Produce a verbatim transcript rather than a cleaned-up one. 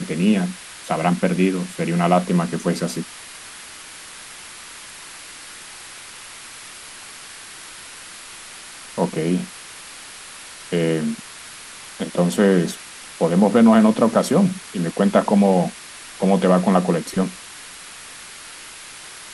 tenían, se habrán perdido. Sería una lástima que fuese así. Ok. Eh, entonces, podemos vernos en otra ocasión y me cuentas cómo, cómo te va con la colección.